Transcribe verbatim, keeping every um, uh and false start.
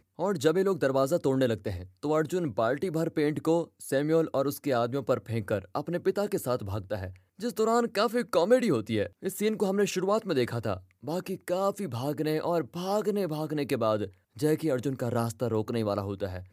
اور جب یہ لوگ دروازہ توڑنے لگتے ہیں تو ارجن بالٹی بھر پینٹ کو سیمیول اور اس کے آدمیوں پر پھینک کر اپنے پتا کے ساتھ بھاگتا ہے، جس دوران کافی کامیڈی ہوتی ہے۔ اس سین کو ہم نے شروعات میں دیکھا تھا۔ باقی کافی بھاگنے اور بھاگنے بھاگنے کے بعد جیکی ارجن کا راستہ روکنے والا ہوتا ہے